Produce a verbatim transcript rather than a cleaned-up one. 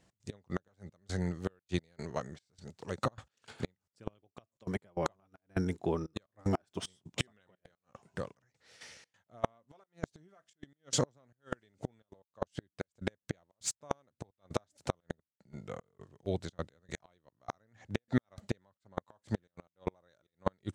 jonkunnäköisen tämmöisen Virginian, vai missä se nyt olikaan. Niin, siellä on joku katto, mikä voi olla näiden niin kuin rangaistus. kymmenen miljoonaa dollaria. Uh, valamiehistö hyväksyi myös osan Heardin kunnianloukkaussyytteistä Deppiä vastaan. Puhutaan tästä, tämä oli niin, uutisoitu jotenkin aivan väärin. Depp määrättiin maksamaan kaksi miljoonaa dollaria, eli noin yksi